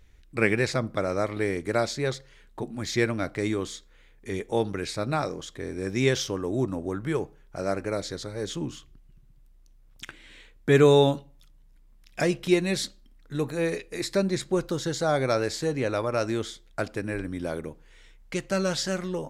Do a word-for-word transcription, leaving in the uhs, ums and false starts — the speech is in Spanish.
regresan para darle gracias, como hicieron aquellos eh, hombres sanados, que de diez solo uno volvió a dar gracias a Jesús. Pero hay quienes lo que están dispuestos es a agradecer y alabar a Dios al tener el milagro. ¿Qué tal hacerlo